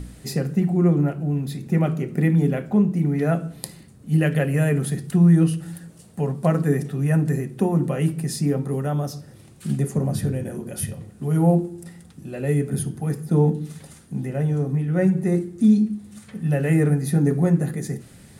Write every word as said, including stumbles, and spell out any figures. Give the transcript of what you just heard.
ese artículo, una, un sistema que premie la continuidad y la calidad de los estudios por parte de estudiantes de todo el país que sigan programas de formación en educación. Luego, la ley de presupuesto del año dos mil veinte y la ley de rendición de cuentas que se